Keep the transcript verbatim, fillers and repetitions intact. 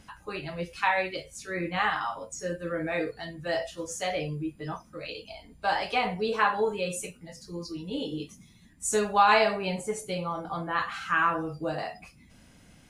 point, and we've carried it through now to the remote and virtual setting we've been operating in. But again, we have all the asynchronous tools we need. So why are we insisting on, on that how of work?